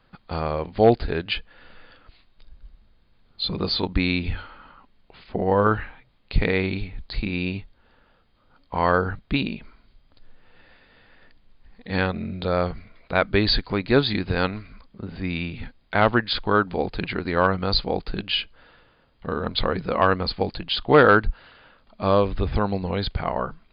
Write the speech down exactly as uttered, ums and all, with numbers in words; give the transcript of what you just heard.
uh, voltage. So this will be four K T R B. And uh, that basically gives you then the average squared voltage, or the R M S voltage, or I'm sorry, the R M S voltage squared of the thermal noise power.